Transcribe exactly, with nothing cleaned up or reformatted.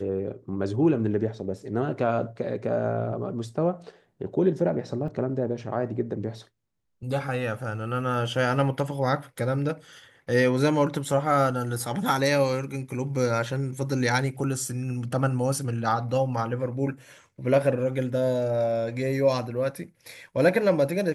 آه، مذهوله من اللي بيحصل، بس انما ك ك كمستوى كل الفرق بيحصل لها الكلام ده يا باشا، عادي جدا بيحصل. ده حقيقة فعلا، انا شيء انا متفق معاك في الكلام ده. إيه، وزي ما قلت بصراحة انا اللي صعبان عليا هو يورجن كلوب، عشان فضل يعاني كل السنين الثمان مواسم اللي عداهم مع ليفربول، وفي الاخر الراجل ده جه يقع دلوقتي. ولكن لما تيجي